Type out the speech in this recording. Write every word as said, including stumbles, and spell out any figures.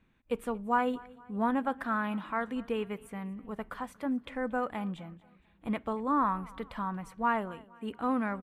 It's a white, one-of-a-kind Harley-Davidson with a custom turbo engine, and it belongs to Thomas Wiley, the owner